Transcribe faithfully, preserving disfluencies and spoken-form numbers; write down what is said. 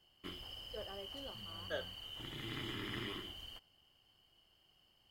เกิดอะไรขึ้นหรอคะ